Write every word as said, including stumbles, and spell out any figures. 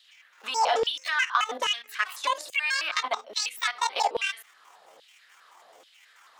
the Avita on the texture spray, and she said that it was